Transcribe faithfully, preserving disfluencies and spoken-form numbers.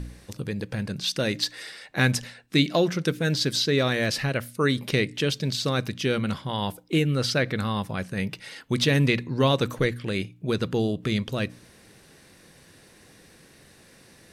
of independent states. And the ultra-defensive C I S had a free kick just inside the German half in the second half, I think, which ended rather quickly with the ball being played